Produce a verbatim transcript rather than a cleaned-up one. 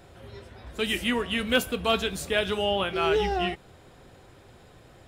So you you were you missed the budget and schedule, and uh, yeah. you. you